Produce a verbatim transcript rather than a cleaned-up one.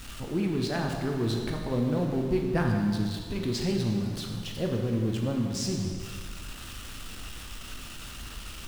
What we was after was a couple of noble big diamonds as big as hazelnuts, which everybody was running to see.